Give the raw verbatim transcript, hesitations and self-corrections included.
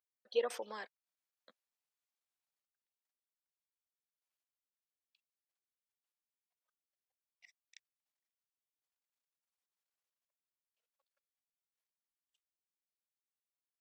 quiero fumar.